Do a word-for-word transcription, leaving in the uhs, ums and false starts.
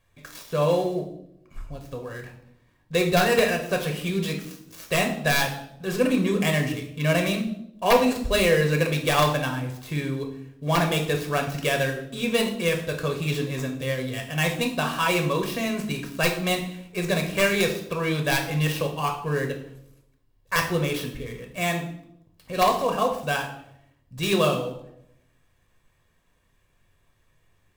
so, what's the word? They've done it at such a huge extent that there's going to be new energy. You know what I mean? All these players are going to be galvanized to want to make this run together, even if the cohesion isn't there yet. And I think the high emotions, the excitement, is going to carry us through that initial awkward acclimation period. And it also helps that D'Lo,